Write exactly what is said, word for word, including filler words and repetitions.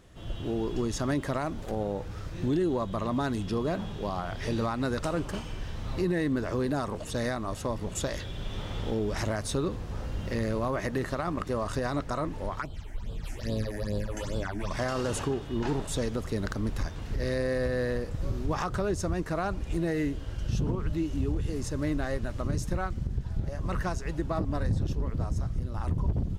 way samayn karaan oo wali waa barlamaan ay joogaan waa xildhibaanada qaranka inay madaxweynaha ruqseeyaan oo soo ruqsay oo wax raadsado ee waa wax dhig karaan markii waa khiyaano qaran oo cad يعني waxyaalo la isku lagu ruqsay dadkeena ka mid tahay ee waxa kale ay sameyn karaan inay shuruucdii iyo wixii ay sameynayeen dhameystiraan markaas cidi baad marayso shuruucdaas in la arko